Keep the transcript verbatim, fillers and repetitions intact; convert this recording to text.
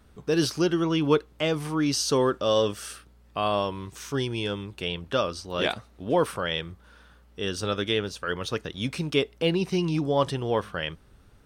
That is literally what every sort of um, freemium game does. Like, yeah. Warframe is another game that's very much like that. You can get anything you want in Warframe,